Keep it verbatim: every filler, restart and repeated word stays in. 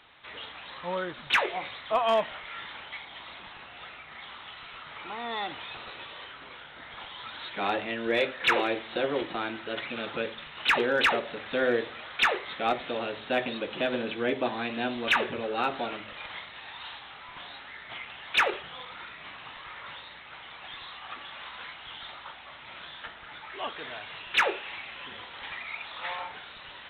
No worries. Uh-oh. Come on. Scott and Rick collide several times. That's going to put Derek up to third. Scott still has second, but Kevin is right behind them looking to put a lap on him. Look at that.